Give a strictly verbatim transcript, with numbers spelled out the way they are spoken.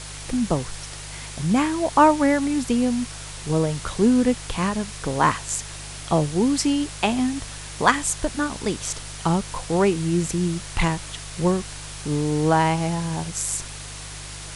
can boast. And now our rare museum will include a cat of glass, a woozy, and, last but not least, a crazy patchwork lass.